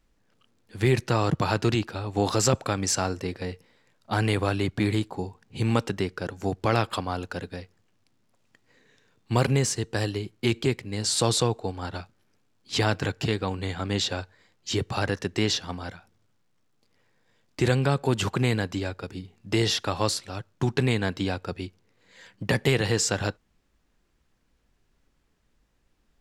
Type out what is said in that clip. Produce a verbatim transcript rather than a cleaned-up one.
ویرتا اور بہادری کا وہ غضب کا مثال دے گئے، آنے والی پیڑھی کو ہمت دے کر وہ بڑا کمال کر گئے۔ مرنے سے پہلے ایک ایک نے سو سو کو مارا، یاد رکھے گا انہیں ہمیشہ یہ بھارت دیش ہمارا۔ ترنگا کو جھکنے نہ دیا کبھی، دیش کا حوصلہ ٹوٹنے نہ دیا کبھی، ڈٹے رہے سرحد